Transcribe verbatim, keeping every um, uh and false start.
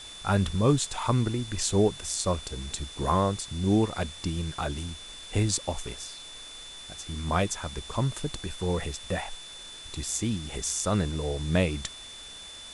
and most humbly besought the Sultan to grant Nur ad-Din Ali his office, that he might have the comfort before his death to see his son-in-law made